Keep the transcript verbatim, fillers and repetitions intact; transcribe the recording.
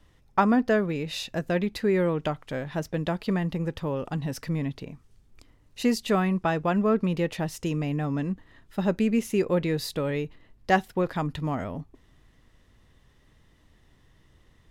Amar Darwish, a thirty-two-year-old doctor, has been documenting the toll on his community. She's joined by One World Media trustee May Noman for her B B C audio story, Death Will Come Tomorrow.